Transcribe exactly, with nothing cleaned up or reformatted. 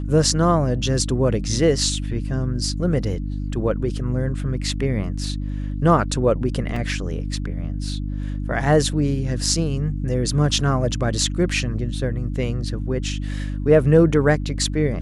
Thus, knowledge as to what exists becomes limited to what we can learn from experience, not to what we can actually experience. For as we have seen, there is much knowledge by description concerning things of which we have no direct experience.